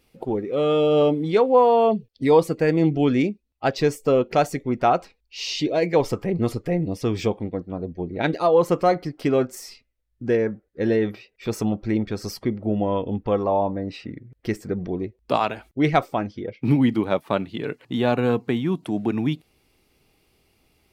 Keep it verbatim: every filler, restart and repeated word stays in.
Eu, eu o să termin Bully, acest clasic uitat, și eu o să termin, nu o să termin, o să joc în continuare Bully. O să trag chiloți de elevi și o să mă plimb și o să scuip gumă în păr la oameni și chestii de Bully. Tare. We have fun here. We do have fun here. Iar pe YouTube, în week